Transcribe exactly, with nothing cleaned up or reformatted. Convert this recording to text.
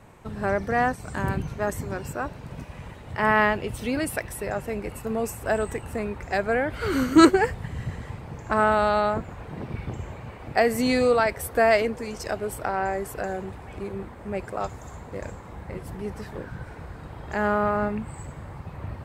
her breath and vice versa, and it's really sexy. I think it's the most erotic thing ever. uh, as you like stare into each other's eyes and you make love. Yeah, it's beautiful. Um,